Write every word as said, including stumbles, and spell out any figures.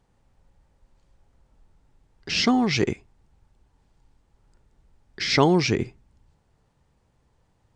Changer. Changer.